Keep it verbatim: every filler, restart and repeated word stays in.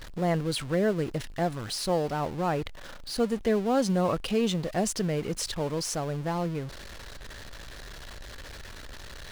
Land was rarely, if ever, sold outright, so that there was no occasion to estimate its total selling value.